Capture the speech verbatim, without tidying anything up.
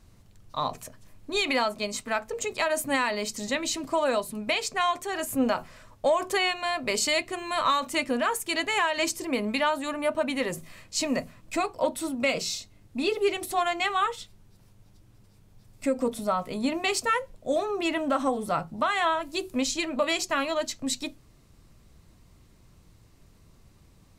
altı. Niye biraz geniş bıraktım? Çünkü arasına yerleştireceğim. İşim kolay olsun. beş ile altı arasında ortaya mı, beşe yakın mı, altıya yakın? Rastgele de yerleştirmeyelim. Biraz yorum yapabiliriz. Şimdi kök otuz beş. Bir birim sonra ne var? Kök otuz altı. E yirmi beşten on birim daha uzak. Bayağı gitmiş. yirmi beşten yola çıkmış git.